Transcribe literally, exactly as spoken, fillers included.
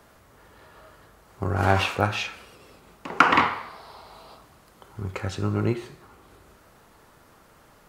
or a harsh flash. And catch it underneath.